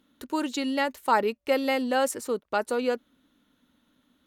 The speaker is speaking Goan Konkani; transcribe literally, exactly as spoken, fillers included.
जोधपूर जिल्ल्यांत फारीक केल्लें लस सोदपाचो यत्न